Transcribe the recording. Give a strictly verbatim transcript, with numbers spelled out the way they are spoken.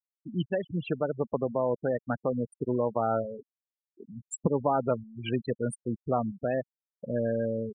I też mi się bardzo podobało to, jak na koniec królowa wprowadza w życie ten swój plan B,